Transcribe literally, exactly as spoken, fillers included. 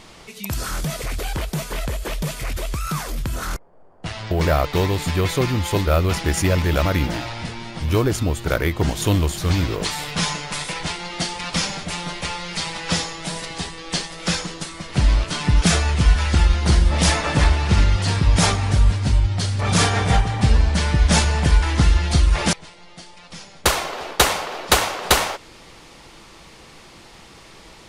Hola a todos, yo soy un soldado especial de la Marina. Yo les mostraré cómo son los sonidos.